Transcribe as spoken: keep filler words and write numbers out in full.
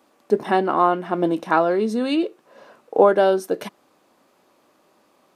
depend on how many calories you eat, or does the